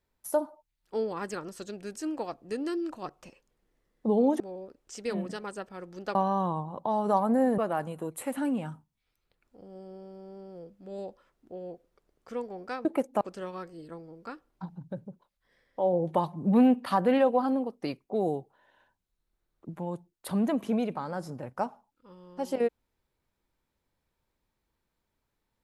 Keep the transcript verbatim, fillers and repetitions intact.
써? 어, 아직 안 왔어. 좀 늦은 거 같, 늦는 거 같아. 너무 좋 뭐, 집에 응. 오자마자 바로 문 닫고, 아, 아, 나는 가 난이도 최상이야. 어, 뭐, 뭐, 그런 건가? 좋겠다. 뭐 들어가기 이런 건가? 어, 막 문 닫으려고 하는 것도 있고, 뭐 점점 비밀이 많아진달까? 어, 사실